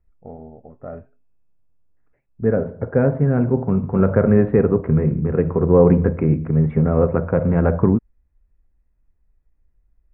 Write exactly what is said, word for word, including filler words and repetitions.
o, o tal. Verás, acá hacen algo con, con la carne de cerdo que me, me recordó ahorita que, que mencionabas la carne a la cruz.